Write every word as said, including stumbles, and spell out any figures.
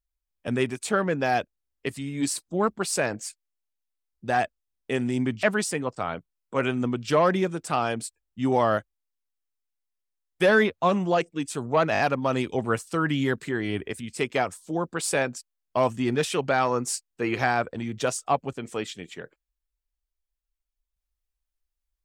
And they determined that if you use four percent, that in the every single time, but in the majority of the times, you are very unlikely to run out of money over a thirty-year period if you take out four percent of the initial balance that you have and you adjust up with inflation each year.